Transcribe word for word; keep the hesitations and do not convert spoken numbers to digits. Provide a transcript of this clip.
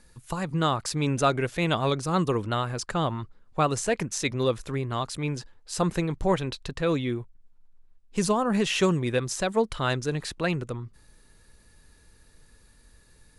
Five knocks means Agrafena Alexandrovna has come, while the second signal of three knocks means something important to tell you. His Honor has shown me them several times and explained them.